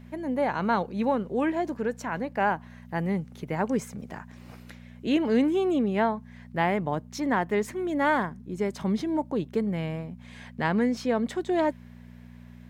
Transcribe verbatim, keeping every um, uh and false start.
했는데 아마 이번 올해도 그렇지 않을까라는 기대하고 있습니다. 임은희 님이요. 나의 멋진 아들 승민아, 이제 점심 먹고 있겠네. 남은 시험 초조해